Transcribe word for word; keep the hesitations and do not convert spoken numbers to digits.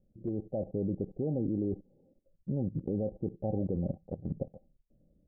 или старшие люди с кремой, или, ну, вообще поруганная, скажем так.